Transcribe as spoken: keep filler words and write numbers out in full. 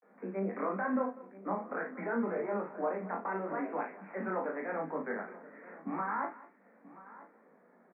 Sí, sí, rondando, ¿no? Respirando le haría los cuarenta palos mensuales. Eso es lo que se gana un concejal. Más